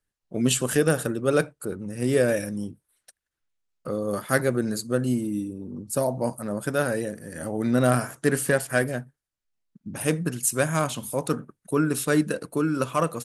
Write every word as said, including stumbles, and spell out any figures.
ومش واخدها، خلي بالك ان هي يعني آه، حاجة بالنسبة لي صعبة. انا واخدها يعني، او ان انا هحترف فيها في حاجة. بحب السباحة عشان خاطر كل فايدة، كل حركة